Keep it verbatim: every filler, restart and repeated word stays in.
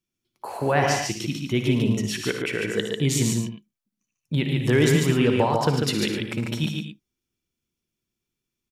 quest to keep digging into scripture that isn't, you, there isn't really a bottom to it. You can keep